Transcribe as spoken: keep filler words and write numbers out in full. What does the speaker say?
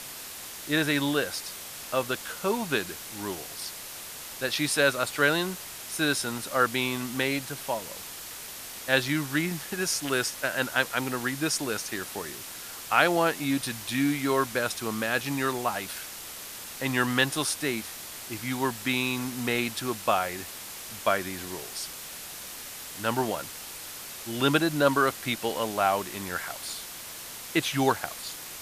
It is a list of the COVID rules that she says Australian citizens are being made to follow. As you read this list, and I'm, I'm going to read this list here for you, I want you to do your best to imagine your life and your mental state if you were being made to abide by these rules. Number one, limited number of people allowed in your house. It's your house.